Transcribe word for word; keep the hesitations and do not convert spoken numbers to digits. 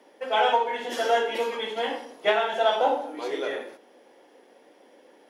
गाढ़ा कॉम्पिटिशन चल रहा है तीनों के बीच में। क्या नाम है सर आपका?